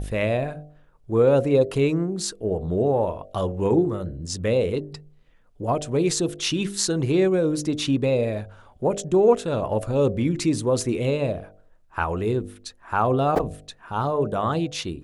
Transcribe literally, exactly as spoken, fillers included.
Fair, worthier kings, or more, a Roman's bed? What race of chiefs and heroes did she bear? What daughter of her beauties was the heir? How lived, how loved, how died she?